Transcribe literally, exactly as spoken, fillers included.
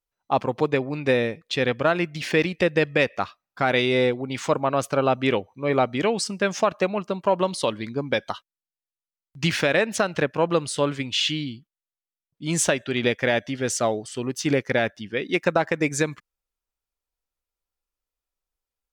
apropo de unde cerebrale diferite de beta, care e uniforma noastră la birou. Noi la birou suntem foarte mult în problem solving, în beta. Diferența între problem solving și insight-urile creative sau soluțiile creative e că dacă, de exemplu,